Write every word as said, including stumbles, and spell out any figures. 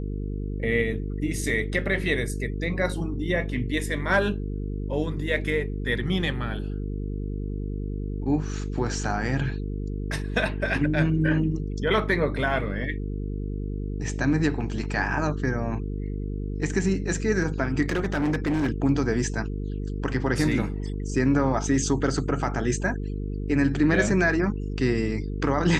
Eh, dice, ¿qué prefieres? ¿Que tengas un día que empiece mal o un día que termine mal? Uf, pues a ver. Mm, Yo lo tengo claro, ¿eh? está medio complicado, pero es que sí, es que tam- yo creo que también depende del punto de vista. Porque, por ejemplo, Sí, siendo así súper, súper fatalista, en el primer ya. escenario, que probable,